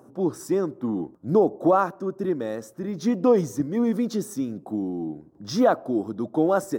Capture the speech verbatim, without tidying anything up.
por cento no quarto trimestre de dois mil e vinte e cinco. De acordo com a